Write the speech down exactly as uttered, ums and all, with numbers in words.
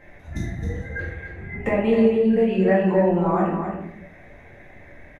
தனிநின்ற இளங்கோமான்